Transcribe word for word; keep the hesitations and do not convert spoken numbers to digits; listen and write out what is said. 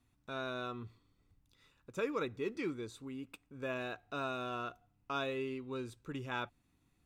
Um, I'll tell you what I did do this week that uh, I was pretty happy